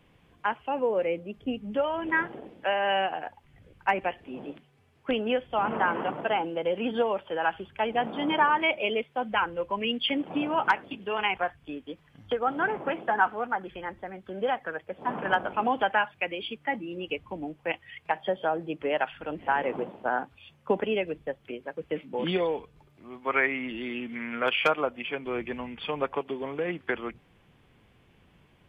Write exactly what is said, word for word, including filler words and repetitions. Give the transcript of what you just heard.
a favore di chi dona eh, ai partiti. Quindi io sto andando a prendere risorse dalla fiscalità generale e le sto dando come incentivo a chi dona ai partiti. Secondo noi questa è una forma di finanziamento indiretto, perché è sempre la famosa tasca dei cittadini che comunque caccia soldi per affrontare questa, coprire questa spesa, queste sborse. Io vorrei lasciarla dicendo che non sono d'accordo con lei per